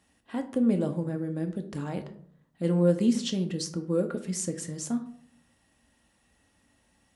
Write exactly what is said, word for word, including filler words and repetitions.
Had the miller whom I remembered died, and were these changes the work of his successor?